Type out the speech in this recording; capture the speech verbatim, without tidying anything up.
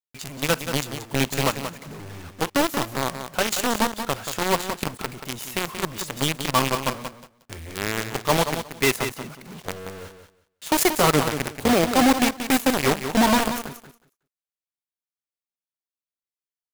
にがつにじゅうろくにち生まれなんだけど、お父さんは大正末期から昭和初期にかけて一世を風靡した人気漫画家なの。岡本一平さんっていうんだけど、諸説あるんだけど、この岡本一平さんがよんコマ漫画作って